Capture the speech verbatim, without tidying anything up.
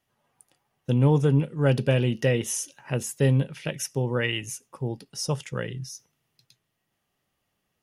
The northern red-bellied dace has thin, flexible rays called soft rays.